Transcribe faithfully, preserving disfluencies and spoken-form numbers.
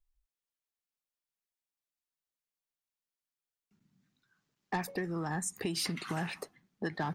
After the last patient left, the doctor